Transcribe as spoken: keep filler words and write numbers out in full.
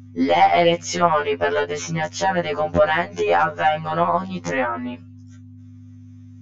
Le elezioni per la designazione dei componenti avvengono ogni tre anni.